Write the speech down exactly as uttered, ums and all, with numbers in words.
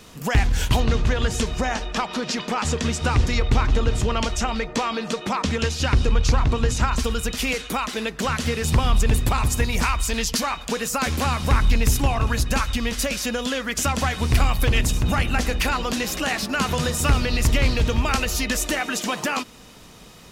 Rap on the real, it's a rap. How could you possibly stop the apocalypse when I'm atomic bombing the populace? Shock the metropolis, hostile as a kid popping a Glock at his mom's and his pops. Then he hops in his drop with his iPod rocking his slaughterous documentation of lyrics. I write with confidence, write like a columnist slash novelist. I'm in this game to demolish it, establish my dominance.